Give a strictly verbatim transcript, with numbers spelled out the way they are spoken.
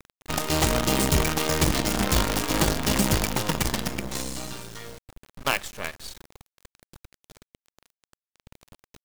Max Tracks.